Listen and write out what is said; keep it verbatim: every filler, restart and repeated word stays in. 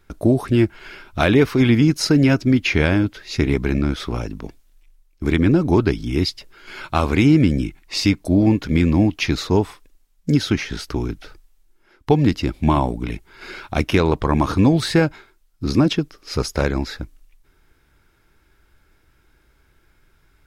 кухне, а лев и львица не отмечают серебряную свадьбу. Времена года есть, а времени, секунд, минут, часов не существует. Помните Маугли? Акелла промахнулся, значит, состарился.